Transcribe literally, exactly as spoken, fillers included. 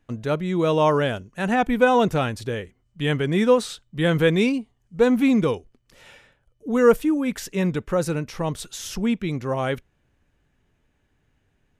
on W L R N. And happy Valentine's Day. Bienvenidos, bienveni, benvindo. We're a few weeks into President Trump's sweeping drive